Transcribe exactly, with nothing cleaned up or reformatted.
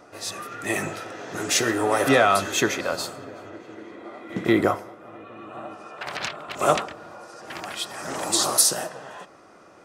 And I'm sure your wife Yeah, I'm sure she does. Here you go. Well, we're all set.